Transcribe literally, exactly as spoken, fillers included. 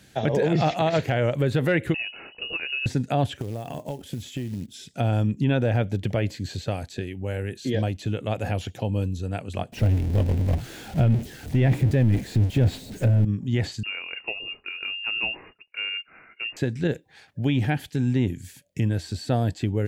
Oh. But, uh, uh, okay, there's a very cool article, like Oxford students, um, you know, they have the debating society where it's yeah. made to look like the House of Commons, and that was like training, blah, blah, blah, blah. Um, the academics have just um, yesterday said, look, we have to live in a society where